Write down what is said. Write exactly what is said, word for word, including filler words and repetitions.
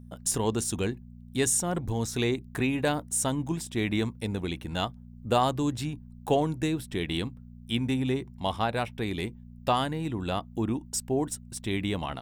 സ്രോതസ്സുകൾ S R Bhosle ക്രീഡ Sankul stadium എന്ന് വിളിക്കുന്ന ദാദോജി കോണ്ട്ദേവ് സ്റ്റേഡിയം, ഇന്ത്യയിലെ മഹാരാഷ്ട്രയിലെ താനെയിലുള്ള ഒരു സ്പോർട്സ് സ്റ്റേഡിയമാണ്.